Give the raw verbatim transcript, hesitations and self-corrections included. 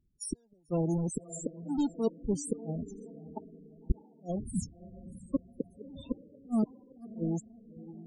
survey voting was seventy-four percent of